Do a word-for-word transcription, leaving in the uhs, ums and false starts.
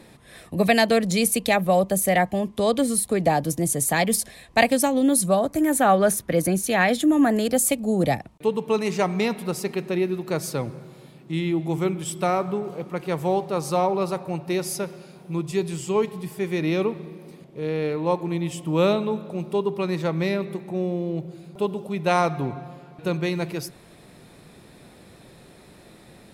O governador disse que a volta será com todos os cuidados necessários para que os alunos voltem às aulas presenciais de uma maneira segura. Todo o planejamento da Secretaria de Educação e o governo do Estado é para que a volta às aulas aconteça no dia dezoito de fevereiro, é, logo no início do ano, com todo o planejamento, com todo o cuidado também na questão.